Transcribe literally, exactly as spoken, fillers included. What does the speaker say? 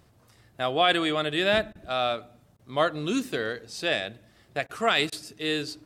Now, why do we want to do that? Uh, Martin Luther said that Christ is